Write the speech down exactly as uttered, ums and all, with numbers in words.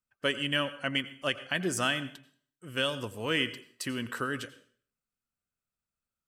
But, you know, I mean, like, I designed Veil the Void to encourage